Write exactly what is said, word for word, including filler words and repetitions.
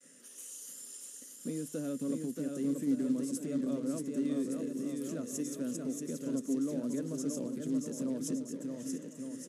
Men just det här att hålla på och peta in fyrdomarsystem överallt, det är ju klassiskt svensk hockey, att hålla på och laga en massa saker som inte är sin avsikt.